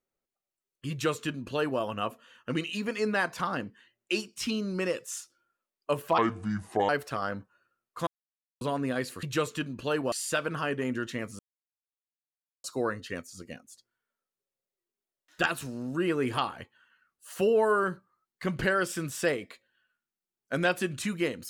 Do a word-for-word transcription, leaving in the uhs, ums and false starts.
He just didn't play well enough. I mean, even in that time, eighteen minutes of five v five time, was on the ice for. He just didn't play well. Seven high danger chances, scoring chances against. That's really high. For comparison's sake, and that's in two games.